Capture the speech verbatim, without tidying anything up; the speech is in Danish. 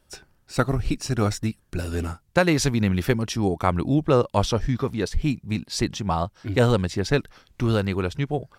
så kan du helt sikkert også lide Bladvenner. Der læser vi nemlig femogtyve år gamle ugeblade, og så hygger vi os helt vildt sindssygt meget. Mm. Jeg hedder Mathias Helt, du hedder Nicolas Nybro,